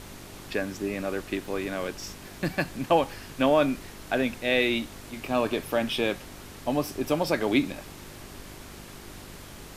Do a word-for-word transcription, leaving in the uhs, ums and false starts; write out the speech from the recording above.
Gen Z and other people, you know, it's no one, no one. I think a you kind of look at friendship, almost it's almost like a weakness.